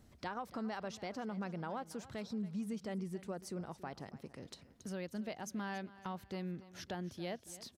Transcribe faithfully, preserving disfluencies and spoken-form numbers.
Darauf kommen wir aber später noch mal genauer zu sprechen, wie sich dann die Situation auch weiterentwickelt. So, jetzt sind wir erstmal auf dem Stand jetzt.